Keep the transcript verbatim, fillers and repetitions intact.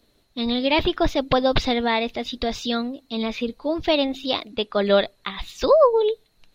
En el gráfico se puede observar esta situación en la circunferencia de color azul.